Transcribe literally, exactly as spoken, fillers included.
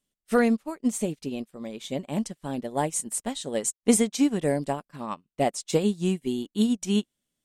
For important safety information and to find a licensed specialist, visit Juvederm dot com. That's J U V E D